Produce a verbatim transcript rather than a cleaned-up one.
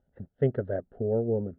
and think of that poor woman.